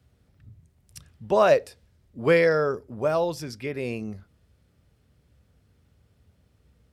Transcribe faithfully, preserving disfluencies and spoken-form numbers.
But where Wells is getting